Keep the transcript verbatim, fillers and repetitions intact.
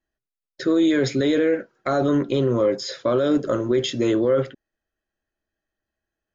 Two years later, album "Inwards" followed, on which they worked with